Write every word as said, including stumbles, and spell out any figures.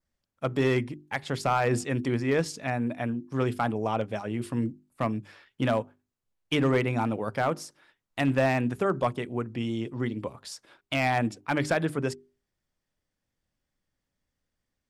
a big exercise enthusiast and and really find a lot of value from from you know iterating on the workouts. And then the third bucket would be reading books. And I'm excited for this